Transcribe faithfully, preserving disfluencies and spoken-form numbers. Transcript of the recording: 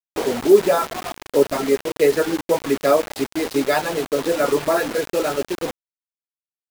con bulla, o también porque eso es muy complicado, si, si ganan entonces la rumba del resto de la noche